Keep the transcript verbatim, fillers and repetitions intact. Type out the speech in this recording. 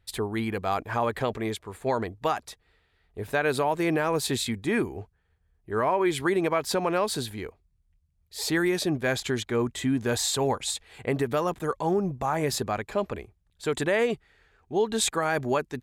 to read about how a company is performing. But if that is all the analysis you do, you're always reading about someone else's view. Serious investors go to the source and develop their own bias about a company. So today, we'll describe what the